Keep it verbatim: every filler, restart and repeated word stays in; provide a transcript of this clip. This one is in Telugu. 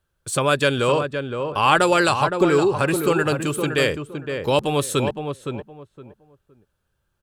సమాజంలో ఆడవాళ్ళ హక్కులు హరిస్తుండడం చూస్తుంటే కోపమొస్తుంది.